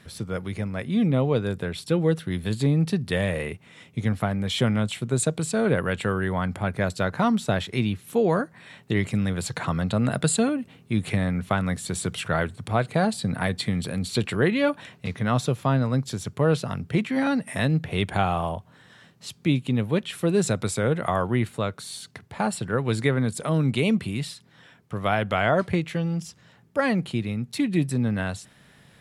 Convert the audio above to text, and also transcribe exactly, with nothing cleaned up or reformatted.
so that we can let you know whether they're still worth revisiting today. You can find the show notes for this episode at retrorewindpodcast.com slash 84. There you can leave us a comment on the episode. You can find links to subscribe to the podcast in iTunes and Stitcher Radio. And you can also find a link to support us on Patreon and PayPal. Speaking of which, for this episode, our Reflux capacitor was given its own game piece provided by our patrons, Brian Keating, Two Dudes in a Nest,